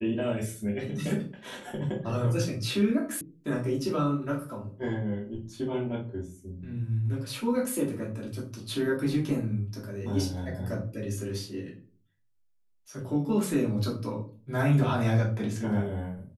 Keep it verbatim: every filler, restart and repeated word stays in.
いらないっすね。あ、でも確かに中学生ってなんか一番楽かも。うん、一番楽っすね。うん、なんか小学生とかやったらちょっと中学受験とかで意識はいはい高かっはい。たりするし、それ高校生もちょっと難易度跳ね上がったりするから。うん。